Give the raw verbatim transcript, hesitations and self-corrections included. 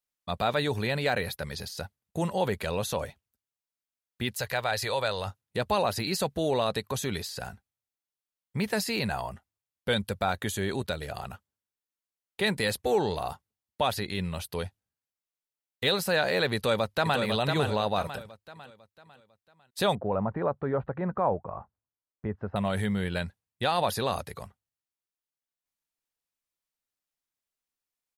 Syntymäpäiväjuhlien järjestämisessä, kun ovikello soi. Pizza käväisi ovella ja palasi iso puulaatikko sylissään. Mitä siinä on? Pönttöpää kysyi uteliaana. Kenties pullaa, Pasi innostui. Elsa ja Elvi toivat tämän toivat illan tämän juhlaa varten. Se on kuulemma tilattu jostakin kaukaa, Pizza sanoi hymyillen ja avasi laatikon.